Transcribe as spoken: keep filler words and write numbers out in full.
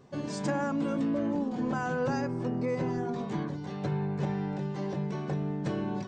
It's time to move my life again.